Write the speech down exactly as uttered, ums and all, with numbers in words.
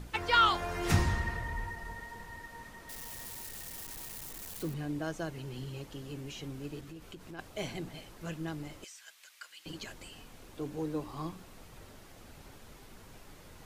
तुम्हें अंदाजा भी नहीं है कि ये मिशन मेरे लिए कितना अहम है, वरना मैं इस हद तक कभी नहीं जाती। तो बोलो हाँ